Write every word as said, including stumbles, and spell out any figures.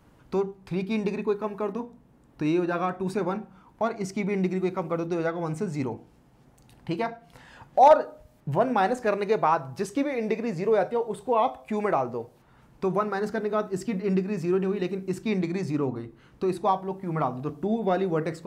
तो थ्री की in degree कोई कम कर दो तो ये हो जाएगा टू से वन, और इसकी भी इन डिग्री कोई कम कर दो तो हो जाएगा वन से जीरो। ठीक है, और वन माइनस करने के बाद जिसकी भी इन डिग्री जीरो आती है उसको आप क्यू में डाल दो। तो वन माइनस करने के बाद इसकी इन डिग्री जीरो नहीं हुई लेकिन इसकी इन डिग्री जीरो हो गई, तो इसको आप लोग क्यू में डाल दो। तो टू वाली वर्टेक्स को